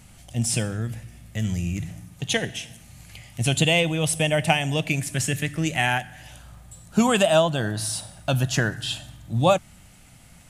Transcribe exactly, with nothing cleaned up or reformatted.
and serve and lead the church. And so today we will spend our time looking specifically at who are the elders of the church? What